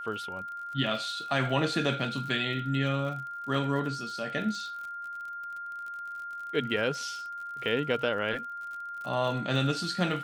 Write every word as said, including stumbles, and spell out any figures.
first one. Yes, I want to say that Pennsylvania Railroad is the second. Good guess. Okay, you got that right. Um, and then this is kind of